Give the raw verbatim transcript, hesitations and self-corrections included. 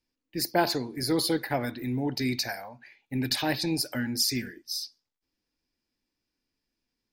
This battle is also covered in more detail in the Titans' own series.